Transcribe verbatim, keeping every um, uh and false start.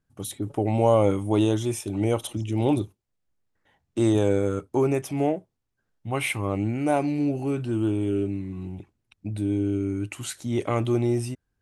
Parce que pour moi, euh, voyager, c'est le meilleur truc du monde. Et euh, honnêtement, moi, je suis un amoureux de, de tout ce qui est Indonésie.